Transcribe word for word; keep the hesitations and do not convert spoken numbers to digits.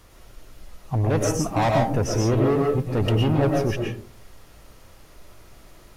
Am letzten Abend der Serie liegt der Gewinner zwischen